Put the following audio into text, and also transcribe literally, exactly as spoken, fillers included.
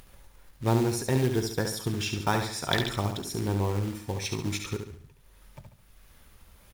Wann das Ende des Weströmischen Reiches eintrat, ist in der neueren Forschung umstritten.